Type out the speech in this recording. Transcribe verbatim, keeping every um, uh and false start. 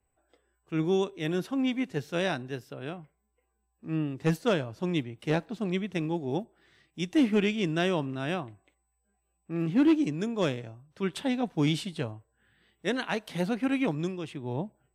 그리고 얘는 성립이 됐어요, 안 됐어요? 음, 됐어요. 성립이. 계약도 성립이 된 거고. 이때 효력이 있나요, 없나요? 음, 효력이 있는 거예요. 둘 차이가 보이시죠? 얘는 아예 계속 효력이 없는 것이고